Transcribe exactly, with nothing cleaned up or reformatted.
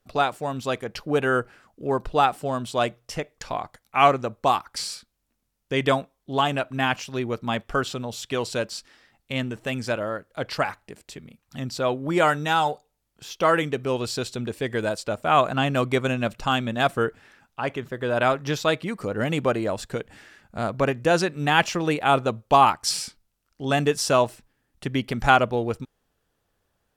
platforms like a Twitter or platforms like TikTok out of the box. They don't line up naturally with my personal skill sets and the things that are attractive to me. And so we are now starting to build a system to figure that stuff out. And I know given enough time and effort, I can figure that out just like you could or anybody else could. Uh, but it doesn't naturally out of the box lend itself to be compatible with